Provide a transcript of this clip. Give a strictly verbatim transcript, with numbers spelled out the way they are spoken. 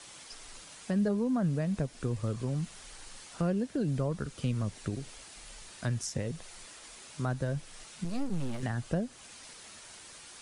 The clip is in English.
When the woman went up to her room, her little daughter came up too and said, "Mother, give me an apple."